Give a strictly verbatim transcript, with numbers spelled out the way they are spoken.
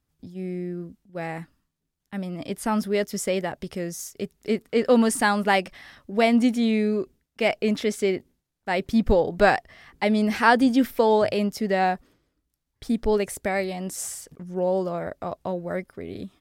you were, I mean, it sounds weird to say that because it, it, it almost sounds like, when did you get interested by people? But I mean, how did you fall into the people experience role or, or, or work really?